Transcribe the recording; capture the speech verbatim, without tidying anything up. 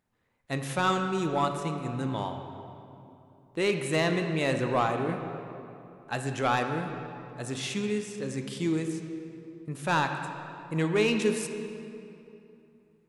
and found me wanting in them all. They examined me as a rider, as a driver, as a shootist, as a cueist, in fact, in a range of